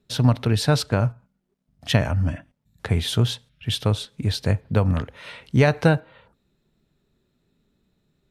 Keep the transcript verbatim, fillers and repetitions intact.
să mărturisească ce anume? Că Iisus Hristos este Domnul. Iată